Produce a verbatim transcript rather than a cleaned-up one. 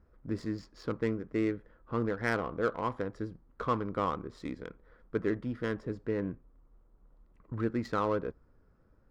This is something that they've hung their hat on. Their offense has come and gone this season, but their defense has been really solid.